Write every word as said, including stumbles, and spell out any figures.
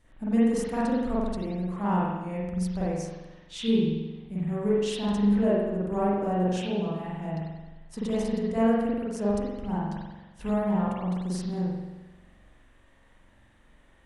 Amid the scattered property and the crowd in the open space, she, in her rich satin cloak with a bright lilac shawl on her head, suggested a delicate exotic plant thrown out onto the snow.